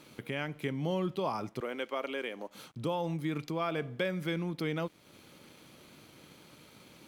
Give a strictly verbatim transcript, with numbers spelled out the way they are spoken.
perché anche molto altro e ne parleremo. Do un virtuale benvenuto in auto